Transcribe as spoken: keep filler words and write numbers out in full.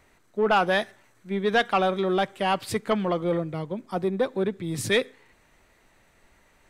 കൂടാതെ വിവിധ കളറിലുള്ള ക്യാപ്സിക്കം മുളകുകളുണ്ടാകും. അതിൻ്റെ ഒരു പീസ്